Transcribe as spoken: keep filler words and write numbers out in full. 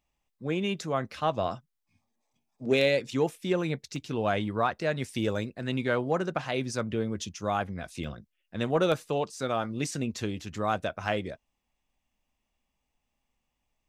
we need to uncover where, if you're feeling a particular way, you write down your feeling and then you go, what are the behaviors I'm doing which are driving that feeling? And then what are the thoughts that I'm listening to to drive that behavior?